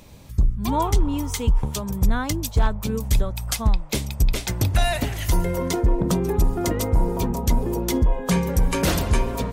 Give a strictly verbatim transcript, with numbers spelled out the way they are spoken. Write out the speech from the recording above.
More music from nine jagroove dot com. Hey.